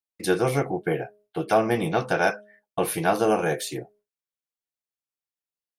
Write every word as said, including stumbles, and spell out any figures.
El catalitzador es recupera, totalment inalterat, al final de la reacció.